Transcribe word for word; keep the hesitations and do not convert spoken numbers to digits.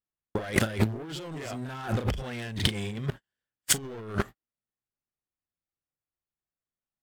right? Like, Warzone yeah. was not the planned game for